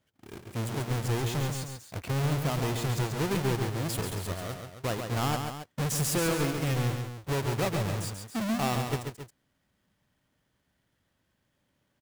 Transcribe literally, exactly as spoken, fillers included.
these organizations, uh, community foundations, is really where the resources are, right? Not necessarily in local governments. Mm-hmm. um, it's, it's